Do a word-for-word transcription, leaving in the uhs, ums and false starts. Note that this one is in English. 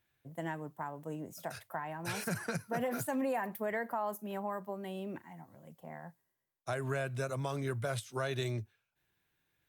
then I would probably start to cry almost. But if somebody on Twitter calls me a horrible name, I don't really care. I read that among your best writing